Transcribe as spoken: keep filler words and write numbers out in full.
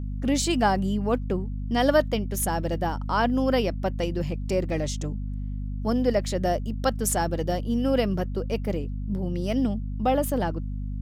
ಕೃಷಿಗಾಗಿ ಒಟ್ಟು ನಲವತ್ತೆಂಟು ಸಾವಿರದ ಆರುನೂರ ಎಪ್ಪತ್ತೈದು ಹೆಕ್ಟೇರ್‌ಗಳಷ್ಟು (ಒಂದು ಲಕ್ಷದ ಇಪ್ಪತ್ತು ಸಾವಿರದ ಇನ್ನೂರ ಎಂಬತ್ತು ಎಕರೆ) ಭೂಮಿಯನ್ನು ಬಳಸಲಾಗುತ್ತಿದೆ.